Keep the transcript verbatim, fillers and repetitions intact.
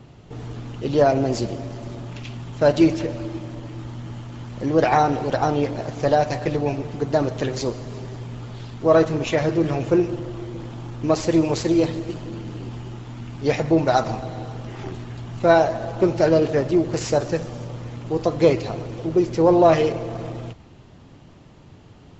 الياء المنزلي، فجيت الورعان ورعاني الثلاثة كلهم قدام التلفزيون ورأيتهم يشاهدون لهم فيلم مصري ومصرية يحبون بعضهم، فكنت على الفيديو وكسرته وطقيتها وقلت والله